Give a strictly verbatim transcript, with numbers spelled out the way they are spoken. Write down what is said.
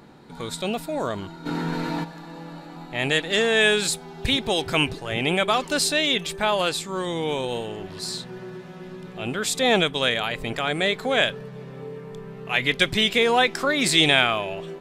Post on the forum. And it is people complaining about the Sage Palace rules. Understandably, I think I may quit. I get to P K like crazy now.